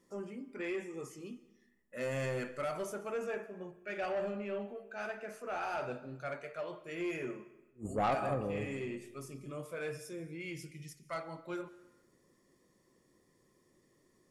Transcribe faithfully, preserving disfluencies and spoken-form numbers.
de empresas, assim, é, para você, por exemplo, não pegar uma reunião com um cara que é furada, com um cara que é caloteiro, um cara que, tipo assim, que não oferece serviço, que diz que paga uma coisa...